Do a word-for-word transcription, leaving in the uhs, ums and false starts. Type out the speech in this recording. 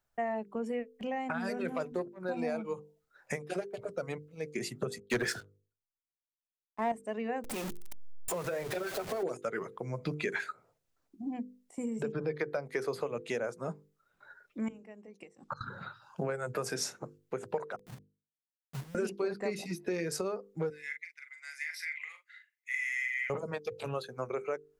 Para cocerla en Ay, me una, faltó ponerle como algo. En cada capa también ponle quesito si quieres. hasta arriba, ok. O sea, en cada capa o hasta arriba, como tú quieras. Ujú, sí, sí, sí. Depende de qué tan queso solo quieras, ¿no? Me encanta el queso. Bueno, entonces, pues por capa. Después que hiciste eso, bueno, ya que terminas de hacerlo, eh, obviamente ponlos en un refractario